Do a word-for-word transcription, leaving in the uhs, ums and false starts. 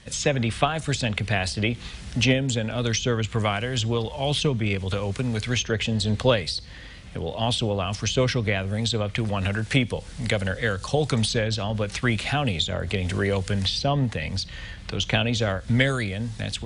At seventy-five percent capacity, gyms and other service providers will also be able to open with restrictions in place. It will also allow for social gatherings of up to one hundred people. Governor Eric Holcomb says all but three counties are getting to reopen some things. Those counties are Marion, that's